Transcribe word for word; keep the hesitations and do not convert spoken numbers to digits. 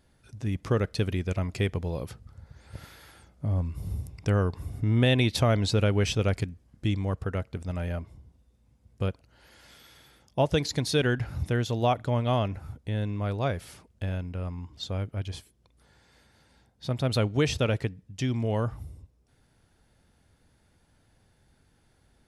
the productivity that I'm capable of. Um, there are many times that I wish that I could be more productive than I am. But all things considered, there's a lot going on in my life. And um, so I, I just, sometimes I wish that I could do more.